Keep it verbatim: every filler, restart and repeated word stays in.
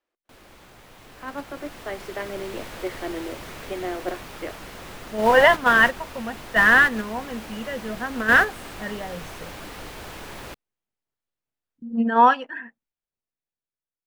Pa fath o bethau sydd angen i ni edrych arnyn nhw cyn aildrafftio? Hola Marco, ¿cómo está? No, mentira, yo jamás haría eso. No, yo-